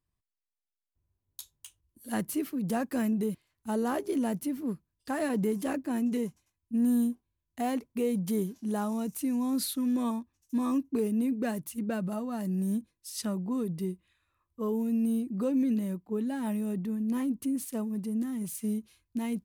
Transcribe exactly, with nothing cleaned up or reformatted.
lateef jákàndé aláàjì lateef káyọ̀dé jákàndé ní l k j làwọn tí wọ́n sún mọ́ mọ́ ń pè nígbà tí bàbá wà ní sango-ọ̀dẹ. Òun ni gómìnà Èkó láàrin ọdún nineteen seventy nine sí nineteen